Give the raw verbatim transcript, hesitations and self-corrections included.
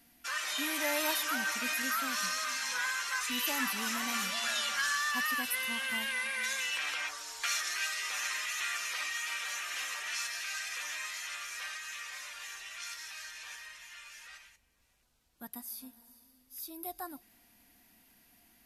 幽霊屋敷のキリツリ騒動にせんじゅうななねんはちがつこうかい。私死んでたの。